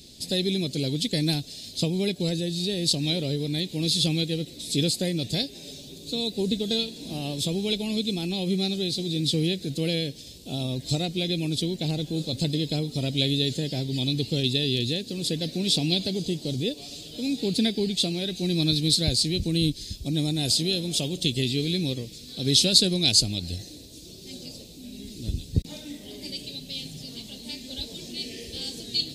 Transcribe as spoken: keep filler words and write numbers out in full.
स्थायी बोली मत लगुच कहीं सब बेले कहुए समय रही कौन समय के चिरस्थायी न थाए तो कौटी गोटे सब बेले कौन हुए कि मान अभिमान ये सब जिन हुए केतले खराब लगे मनुष्य को कहार को कथा टे क्या खराब लगी जाए क्या मन दुख हो जाए ये जाए तेणु से पुणी समय ताको ठीक कर दिए और कौटी ना कौटी समय पुणी मनोज मिश्र आसवे पुणी अन्य मैंने आसवे और सब ठीक हो मोर विश्वास और आशा मध्य।